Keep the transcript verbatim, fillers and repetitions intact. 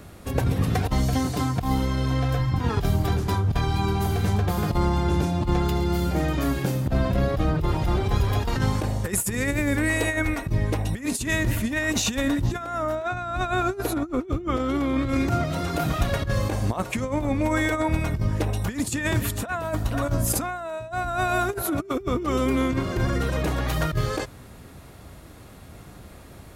Esirim bir çift yeşil gözün, mahkumuyum bir çift tatlı sözün.